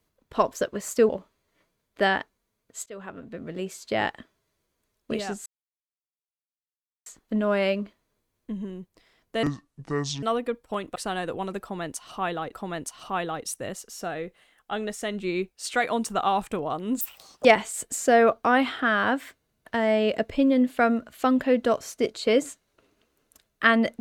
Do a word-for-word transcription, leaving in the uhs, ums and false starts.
pops that were still that still haven't been released yet, which yeah. is annoying. Mm-hmm. There's, there's another good point, because I know that one of the comments highlight comments highlights this, so I'm going to send you straight on to the after ones. Yes, so I have a opinion from Funko dot Stitches, and